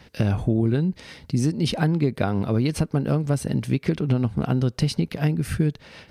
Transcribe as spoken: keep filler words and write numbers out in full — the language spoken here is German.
äh, holen. Die sind nicht angegangen, aber jetzt hat man irgendwas entwickelt oder noch eine andere Technik eingeführt,